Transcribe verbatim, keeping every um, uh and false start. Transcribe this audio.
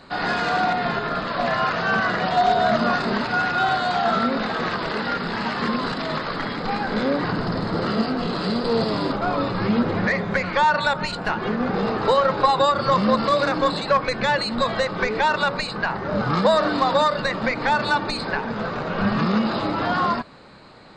Despejar la pista. Por favor, los fotógrafos y los mecánicos, despejar la pista. Por favor, despejar la pista.